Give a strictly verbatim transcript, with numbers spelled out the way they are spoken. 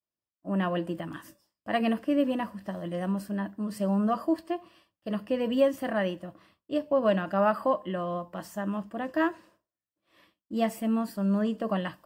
una vueltita más. Para que nos quede bien ajustado, le damos una, un segundo ajuste, que nos quede bien cerradito. Y después, bueno, acá abajo lo pasamos por acá y hacemos un nudito con las